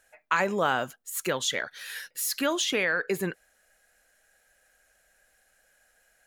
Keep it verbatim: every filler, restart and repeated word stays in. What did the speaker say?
I love Skillshare. Skillshare is an